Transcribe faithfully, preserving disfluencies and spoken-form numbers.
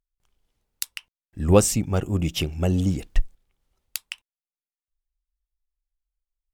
Lwasi mar odiochieng' maliet.